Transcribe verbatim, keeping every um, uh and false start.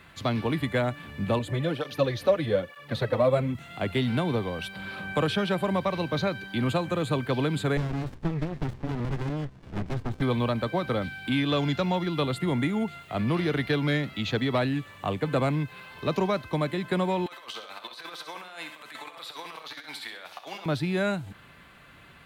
es van qualificar dels millors jocs de la història, que s'acabaven aquell nou d'agost. Però això ja forma part del passat, i nosaltres el que volem saber l'estiu del noranta-quatre, i la unitat mòbil de l'estiu en viu, amb Núria Riquelme i Xavier Vall al capdavant, l'ha trobat com aquell que no vol la cosa, a la seva segona i particular segona residència, a una masia